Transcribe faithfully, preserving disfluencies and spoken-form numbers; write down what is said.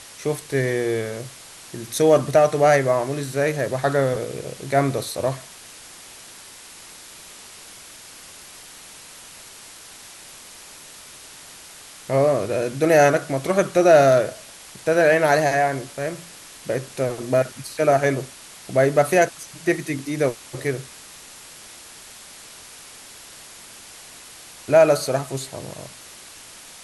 شفت آه، الصور بتاعته بقى هيبقى معمول ازاي، هيبقى حاجة جامدة الصراحة. اه ده الدنيا هناك مطروح ابتدى ابتدى العين عليها يعني فاهم. بقت بقت تمثيلها حلو، وبقى يبقى فيها اكتيفيتي جديدة وكده. لا لا الصراحة فسحة.